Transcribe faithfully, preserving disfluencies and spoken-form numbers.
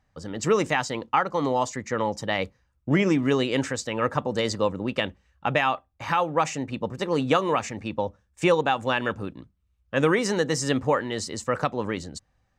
It's a really fascinating article in the Wall Street Journal today, really, really interesting, or a couple of days ago over the weekend, about how Russian people, particularly young Russian people, feel about Vladimir Putin. And the reason that this is important is, is for a couple of reasons.